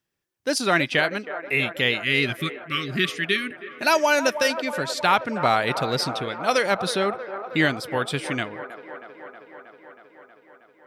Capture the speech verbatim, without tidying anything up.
This is Arnie Chapman, a k a the Football History Dude, and I wanted to thank you for stopping by to listen to another episode here on the Sports History Network.